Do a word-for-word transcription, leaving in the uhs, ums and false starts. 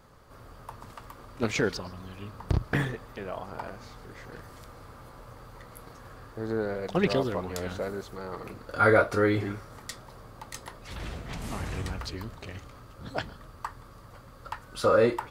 I'm sure it's on illusion. It all has, for sure. There's a How many kills are on the other side of this mountain. I got three. three. Oh, I didn't have two. Okay. So eight.